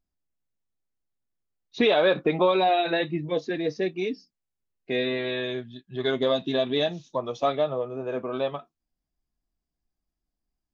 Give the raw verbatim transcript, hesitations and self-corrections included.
Sí, a ver, tengo la, la Xbox Series X, que yo yo creo que va a tirar bien cuando salga, no, no tendré problema.